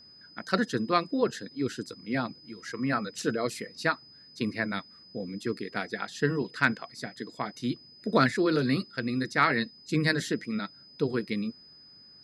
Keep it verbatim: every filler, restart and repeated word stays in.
啊，它的诊断过程又是怎么样的？有什么样的治疗选项？今天呢，我们就给大家深入探讨一下这个话题。不管是为了您和您的家人，今天的视频呢，都会给您